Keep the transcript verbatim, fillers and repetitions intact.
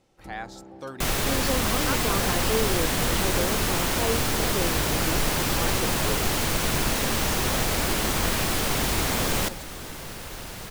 Past thirty.